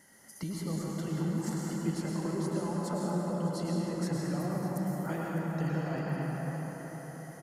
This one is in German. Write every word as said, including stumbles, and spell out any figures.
Dies war für Triumph die bisher größte Anzahl an produzierten Exemplaren in einer der Reihe.